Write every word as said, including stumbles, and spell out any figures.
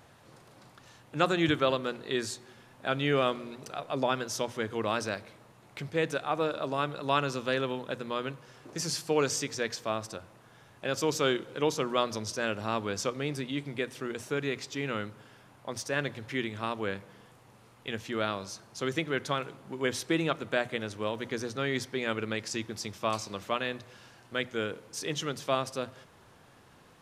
Another new development is our new um, alignment software called Isaac. Compared to other align aligners available at the moment, this is four to six X faster. And it's also, it also runs on standard hardware, so it means that you can get through a thirty X genome on standard computing hardware in a few hours. So we think we're, trying to, we're speeding up the back end as well, because there's no use being able to make sequencing fast on the front end, make the instruments faster.